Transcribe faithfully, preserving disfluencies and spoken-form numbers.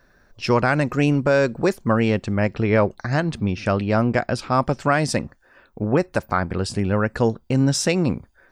Jordana Greenberg with Maria DiMeglio and Michelle Younger as Harpeth Rising, with the fabulously lyrical In the Singing,